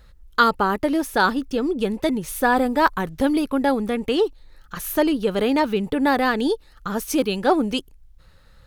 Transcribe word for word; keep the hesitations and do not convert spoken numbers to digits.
ఆ పాటలో సాహిత్యం ఎంత నిస్సారంగా, అర్థం లేకుండా ఉందంటే, అస్సలు ఎవరైనా వింటున్నారా అని ఆశ్చర్యంగా ఉంది.